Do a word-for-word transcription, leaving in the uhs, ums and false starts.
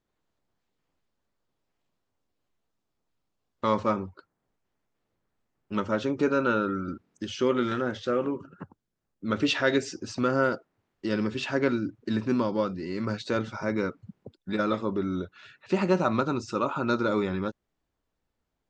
اه فاهمك. ما فعشان كده انا ال- الشغل اللي انا هشتغله مفيش حاجة اس- اسمها، يعني مفيش حاجة ال- الاتنين مع بعض. يا اما هشتغل في حاجة ليها علاقة بال، في حاجات عامة الصراحة نادرة قوي يعني.